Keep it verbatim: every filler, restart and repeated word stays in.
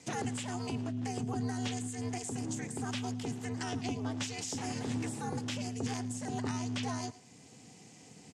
Trying to tell me, but they will not listen. They say tricks are for kids and I'm a magician. Cause I'm a kid, yeah, till I die.